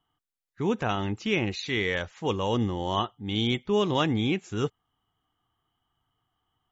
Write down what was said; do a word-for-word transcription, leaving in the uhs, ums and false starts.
汝等见是富楼挪弥多罗尼子